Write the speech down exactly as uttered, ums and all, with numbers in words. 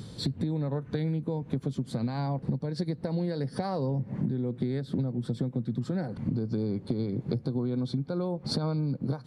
Existió un error técnico que fue subsanado. Nos parece que está muy alejado de lo que es una acusación constitucional. Desde que este gobierno se instaló, se han gastado